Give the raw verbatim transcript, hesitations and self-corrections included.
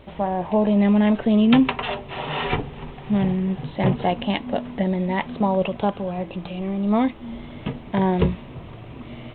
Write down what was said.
for holding them when I'm cleaning them. And since I can't put them in that small little Tupperware container anymore, um,